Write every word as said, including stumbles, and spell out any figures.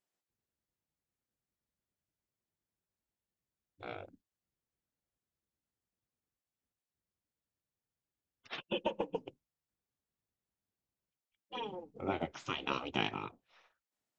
うん。なんか臭いな、みたいな。